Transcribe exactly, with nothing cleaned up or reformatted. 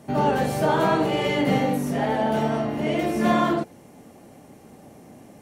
For a song in itself.